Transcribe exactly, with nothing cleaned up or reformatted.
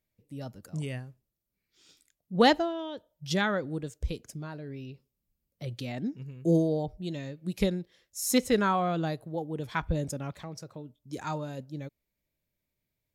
the other girl. Yeah. Whether Jarrett would have picked Mallory again, mm-hmm. or, you know, we can sit in our, like, what would have happened and our counter, our, you know,